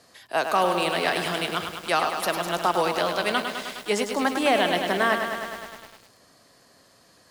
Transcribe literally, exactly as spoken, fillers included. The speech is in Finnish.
kauniina ja ihanina ja semmoisena tavoiteltavina. Ja sitten kun mä tiedän, että nämä